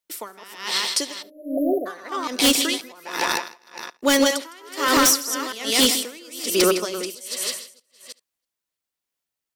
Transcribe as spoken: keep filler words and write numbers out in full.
format to the M P three format when the time comes for the M P three to be replaced.